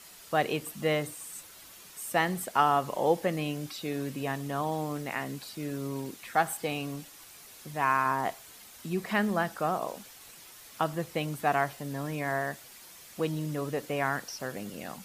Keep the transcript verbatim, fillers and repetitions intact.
but it's this sense of opening to the unknown and to trusting that you can let go of the things that are familiar when you know that they aren't serving you.